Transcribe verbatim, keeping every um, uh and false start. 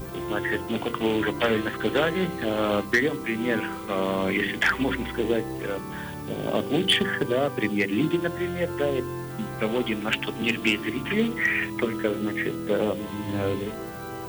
Значит, ну, как вы уже правильно сказали, берем пример, если так можно сказать, от лучших, да, премьер-лиги, например, да, и проводим наш турнир без зрителей, только, значит,